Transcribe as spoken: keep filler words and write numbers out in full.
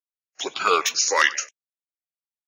Prepare to fight.